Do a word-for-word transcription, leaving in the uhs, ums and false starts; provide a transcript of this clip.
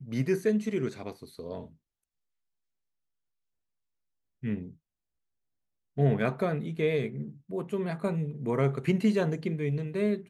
미드 센츄리로 잡았었어. 음. 어, 약간 이게 뭐 좀 약간 뭐랄까 빈티지한 느낌도 있는데